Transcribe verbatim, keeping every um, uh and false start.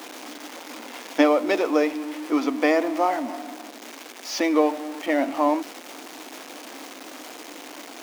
Now, admittedly, it was a bad environment. Single parent home.